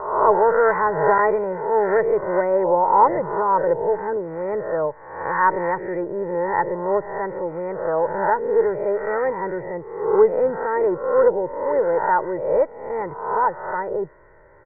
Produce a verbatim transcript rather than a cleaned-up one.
A worker has died in a horrific way while on the job at a Polk County landfill. It happened yesterday evening at the North Central landfill. Investigators say Aaron Henderson was inside a portable toilet that was hit and crushed by a